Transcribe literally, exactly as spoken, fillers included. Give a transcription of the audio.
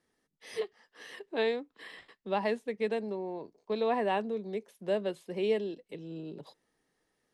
أيوه، باحس كده إنه كل واحد عنده الmix ده، بس هي ال الخ